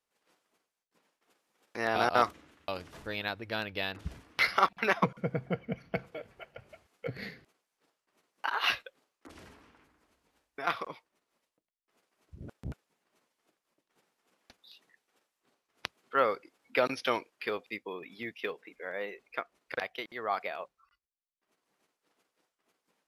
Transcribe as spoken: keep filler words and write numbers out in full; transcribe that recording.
Yeah, I know. Oh, bringing out the gun again. Oh no. Ah. No. Bro, guns don't kill people, you kill people, right? Come, come back, get your rock out.